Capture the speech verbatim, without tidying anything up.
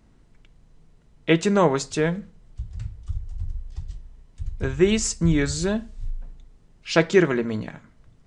Эти новости, this news, шокировали меня.